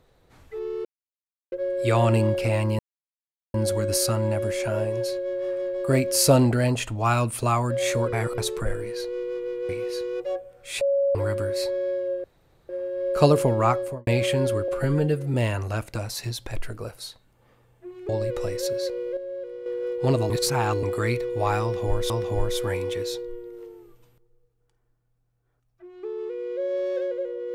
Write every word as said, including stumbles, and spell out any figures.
Yawning canyons where the sun never shines. Great sun-drenched, wild-flowered, short-grass prairies. Shining rivers. Colorful rock formations where primitive man left us his petroglyphs. Holy places. One of the most great wild horse, horse ranges.